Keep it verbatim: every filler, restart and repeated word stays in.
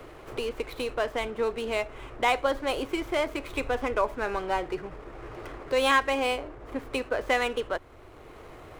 Sixty percent जो भी है। डायपर्स में इसी से सिक्सटी परसेंट ऑफ में मंगाती हूँ, तो यहाँ पे है फिफ्टी सेवेंटी परसेंट